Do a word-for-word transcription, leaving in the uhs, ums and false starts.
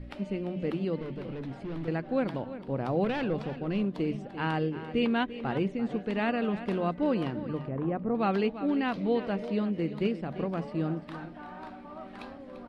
es en un periodo de revisión del acuerdo. Por ahora, los oponentes al tema parecen superar a los que lo apoyan, lo que haría probable una votación de desaprobación